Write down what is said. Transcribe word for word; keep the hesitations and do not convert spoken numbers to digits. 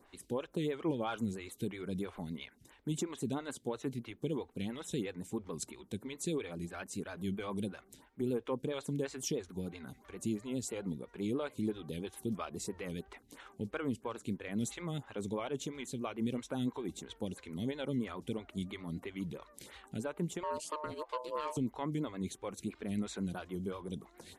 I sport je vrlo važno za istoriju radiofonije. Mi ćemo se danas podsjetiti prvog prenosa jedne fudbalske utakmice u realizaciji Radio Beograda. Bilo je to pre osamdeset šest godina, preciznije sedmog aprila hiljadu devetsto dvadeset devete. O prvim sportskim prenosima razgovarat ćemo i sa Vladimirom Stankovićem, sportskim novinarom i autorom knjige Montevideo. A zatim ćemo s kombinovani sportskih prenosa na Radio Beogradu.